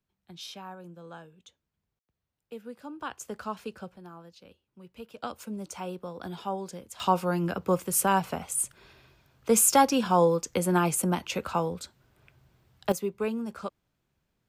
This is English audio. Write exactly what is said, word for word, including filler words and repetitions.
and sharing the load. If we come back to the coffee cup analogy, we pick it up from the table and hold it hovering above the surface. This steady hold is an isometric hold. As we bring the cup